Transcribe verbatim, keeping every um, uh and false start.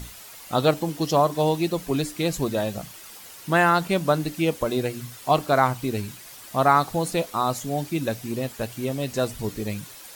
اگر تم کچھ اور کہو گی تو پولیس کیس ہو جائے گا۔ میں آنکھیں بند کیے پڑی رہی اور کراہتی رہی اور آنکھوں سے آنسوؤں کی لکیریں تکیے میں جذب ہوتی رہیں۔